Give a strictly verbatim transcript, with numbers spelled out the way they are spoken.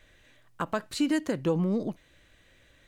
A pak přijdete domů